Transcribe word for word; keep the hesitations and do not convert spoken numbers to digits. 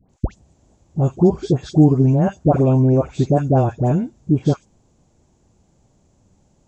El curs és coordinat per la Universitat d'Alacant i